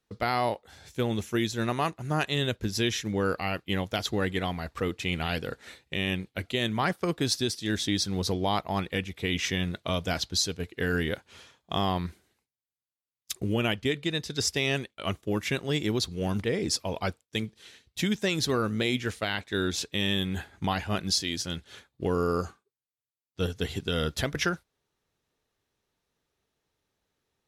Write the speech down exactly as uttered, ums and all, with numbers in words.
about filling the freezer, and I'm not, I'm not in a position where I, you know, that's where I get all my protein either. And again, my focus this deer season was a lot on education of that specific area. Um, when I did get into the stand, unfortunately, it was warm days. I think two things were major factors in my hunting season were the, the, the temperature